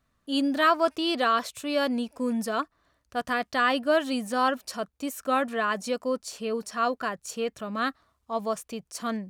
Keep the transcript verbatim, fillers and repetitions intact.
इन्द्रावती राष्ट्रिय निकुञ्ज तथा टाइगर रिजर्भ छत्तिसगढ राज्यको छेउछाउका क्षेत्रमा अवस्थित छन्।